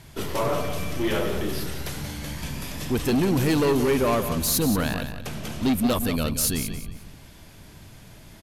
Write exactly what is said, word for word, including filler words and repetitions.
This product, we are the beast. With the new Halo radar from Simrad, leave nothing unseen.